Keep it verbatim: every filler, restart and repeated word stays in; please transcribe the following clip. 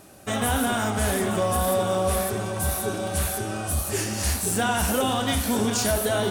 زهرانی کوچه